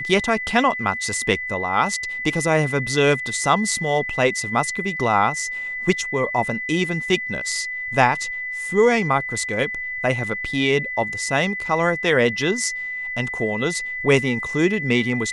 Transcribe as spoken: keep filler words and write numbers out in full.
Yet I cannot much suspect the last, because I have observed some small plates of Muscovy glass, which were of an even thickness, that, through a microscope, they have appeared of the same colour at their edges and corners, where the included medium was